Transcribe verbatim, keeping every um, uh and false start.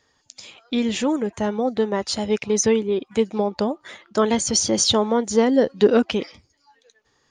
Il joue notamment deux matchs avec les Oilers d'Edmonton dans l'Association mondiale de hockey.